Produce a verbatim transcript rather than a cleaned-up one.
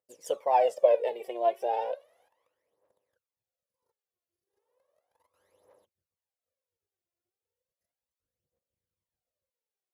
surprised by anything like that.